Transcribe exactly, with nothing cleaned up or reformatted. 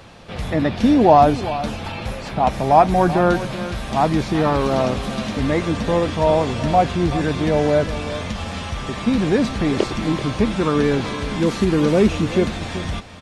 And the key was, stopped a lot more dirt. Obviously our uh, the maintenance protocol was much easier to deal with. The key to this piece in particular is you'll see the relationship